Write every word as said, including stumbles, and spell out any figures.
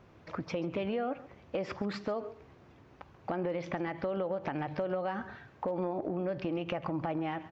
escucha interior es justo cuando eres tanatólogo, tanatóloga, como uno tiene que acompañar